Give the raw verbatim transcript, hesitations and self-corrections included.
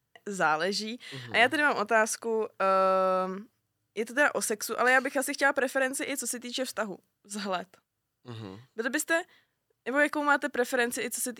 záleží. Mm-hmm. A já tady mám otázku, uh, je to teda o sexu, ale já bych asi chtěla preferenci i co se týče vztahu. Vzhled. Mm-hmm. Byli byste, nebo jakou máte preferenci i co se